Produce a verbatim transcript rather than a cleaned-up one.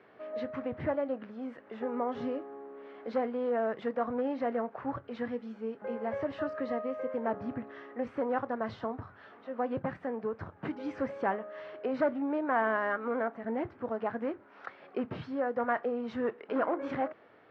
Je ne pouvais plus aller à l'église, je mangeais, j'allais, euh, je dormais, j'allais en cours et je révisais. Et la seule chose que j'avais, c'était ma Bible, le Seigneur dans ma chambre. Je ne voyais personne d'autre, plus de vie sociale. Et j'allumais ma, mon internet pour regarder. Et puis, euh, dans ma, et, je, et en direct,